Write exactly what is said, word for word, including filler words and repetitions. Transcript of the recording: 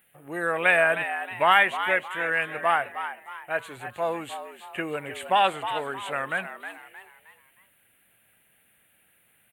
we're led by Scripture in the Bible. That's as opposed to an expository sermon.